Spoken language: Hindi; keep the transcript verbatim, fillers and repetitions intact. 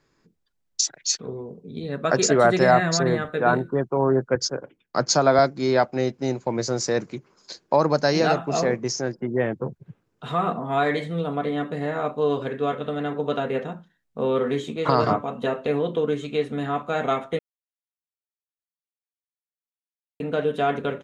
तो ये है, बाकी अच्छी अच्छी बात है, जगह है हमारे आपसे यहाँ पे भी। जान के तो ये अच्छा अच्छा लगा कि आपने इतनी इन्फॉर्मेशन शेयर की। और बताइए नहीं, अगर आप कुछ आओ। एडिशनल चीजें हैं तो। हाँ हाँ, एडिशनल हमारे यहाँ पे है। आप हरिद्वार का तो मैंने आपको बता दिया था। और ऋषिकेश हाँ अगर हाँ। आप, आप जाते हो तो ऋषिकेश में आपका राफ्टिंग का जो चार्ज करते